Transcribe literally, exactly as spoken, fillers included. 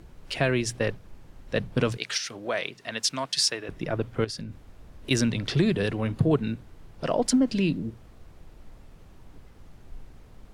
carries that that bit of extra weight. And it's not to say that the other person isn't included or important, but ultimately